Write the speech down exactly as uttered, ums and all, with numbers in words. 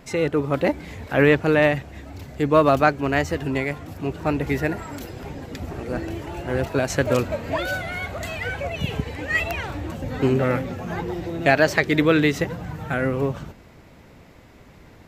এইটো ঘৰতে আৰু এইফালে শিৱ বাবাক বনাইছে ধুনীয়াকৈ মুখখন দেখিছেনে আৰু এইফালে আছে দৌল সুন্দৰ ইয়াতে চাকি দিবলৈ দিছে আৰু